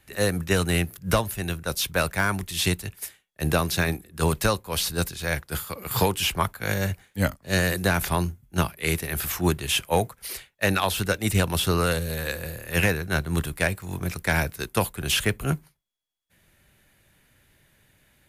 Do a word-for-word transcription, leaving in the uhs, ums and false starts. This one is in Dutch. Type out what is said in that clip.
uh, deelneemt, dan vinden we dat ze bij elkaar moeten zitten. En dan zijn de hotelkosten, dat is eigenlijk de gro- grote smak uh, ja. uh, daarvan. Nou, eten en vervoer dus ook. En als we dat niet helemaal zullen uh, redden, nou, dan moeten we kijken hoe we met elkaar het uh, toch kunnen schipperen.